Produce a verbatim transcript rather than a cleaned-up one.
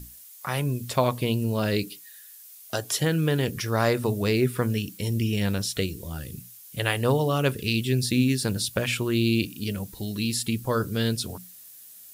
I'm talking like a ten minute drive away from the Indiana state line. And I know a lot of agencies, and especially, you know, police departments or